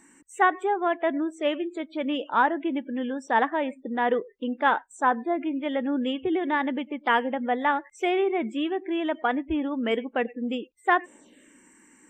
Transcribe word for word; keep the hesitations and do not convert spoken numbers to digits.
సబ్జా water ను సేవించొచ్చని ఆరోగ్య నిపుణులు సలహా ఇస్తున్నారు. ఇంకా సబ్జా గింజలను నీటిలో నానబెట్టి తాగడం వల్ల శరీర జీవక్రియల పనితీరు మెరుగుపడుతుంది.